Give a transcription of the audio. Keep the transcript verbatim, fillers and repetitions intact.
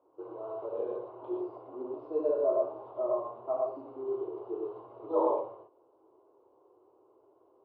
Would you say that about um, housekeepers? No.